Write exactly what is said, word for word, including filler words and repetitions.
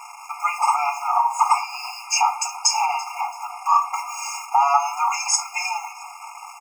The Breakaway of Three, Chapter ten of the book. Um, the reason being